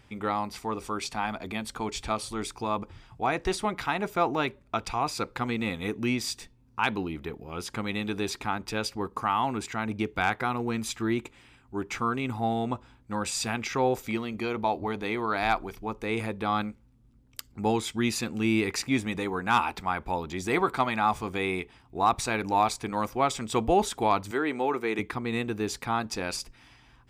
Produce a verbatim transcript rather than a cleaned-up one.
grounds for the first time against Coach Tussler's club. Wyatt, this one kind of felt like a toss-up coming in. At least I believed it was coming into this contest, where Crown was trying to get back on a win streak, returning home. North Central feeling good about where they were at with what they had done most recently. Excuse me, they were not. My apologies. They were coming off of a lopsided loss to Northwestern. So both squads very motivated coming into this contest.